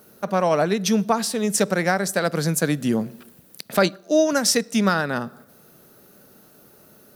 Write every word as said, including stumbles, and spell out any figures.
la parola, leggi un passo, inizi a pregare e stai alla presenza di Dio. Fai una settimana